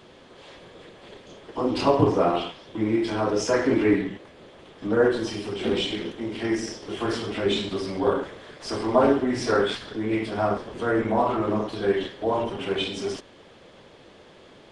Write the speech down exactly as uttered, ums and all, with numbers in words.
On top of that, we need to have a secondary emergency filtration in case the first filtration doesn't work. So for my research, we need to have a very modern and up-to-date water filtration system.